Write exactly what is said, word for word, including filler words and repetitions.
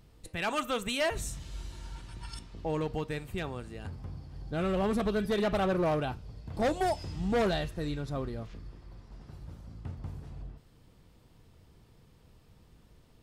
¿Esperamos dos días? ¿O lo potenciamos ya? No, no, lo vamos a potenciar ya para verlo ahora. ¿Cómo mola este dinosaurio?